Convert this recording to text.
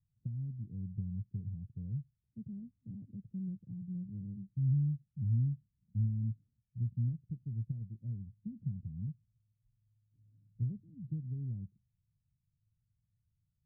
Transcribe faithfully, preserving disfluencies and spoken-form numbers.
by the old Dana State Hospital. Okay, yeah, like from this admin room. Mm-hmm, mm-hmm. And then this next picture is a shot of the L E C compound. They're looking good, really like